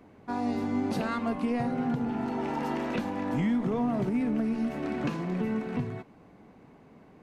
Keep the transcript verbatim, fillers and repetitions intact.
Time again, you gonna leave me.